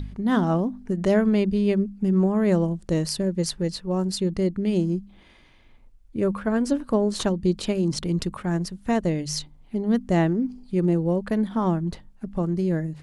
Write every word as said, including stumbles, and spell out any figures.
now that there may be a memorial of the service which once you did me, your crowns of gold shall be changed into crowns of feathers, and with them you may walk unharmed upon the earth.